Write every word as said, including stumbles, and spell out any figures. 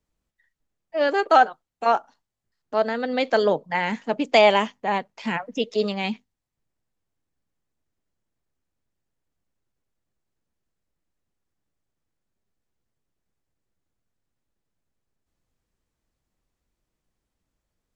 เออถ้าตอนตอนตอนนั้นมันไม่ตลกนะแล้วพี่แต่ล่ะจะหาวิธีกินยังไง